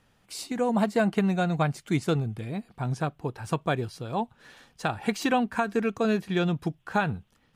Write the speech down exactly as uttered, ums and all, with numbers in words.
핵실험하지 않겠는가 하는 관측도 있었는데 방사포 다섯 발이었어요. 자, 핵실험 카드를 꺼내 들려는 북한.